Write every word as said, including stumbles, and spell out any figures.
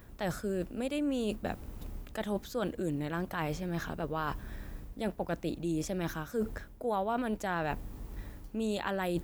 แต่คือไม่ได้มีแบบกระทบส่วนอื่นในร่างกายใช่ไหมคะแบบว่ายังปกติดีใช่ไหมคะคือกลัวว่ามันจะแบบมีอะไร